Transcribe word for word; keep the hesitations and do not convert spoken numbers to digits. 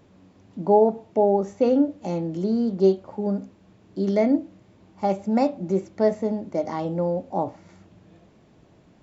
Goh Poh Seng and Lee Geck Hoon Ellen has met this person that I know of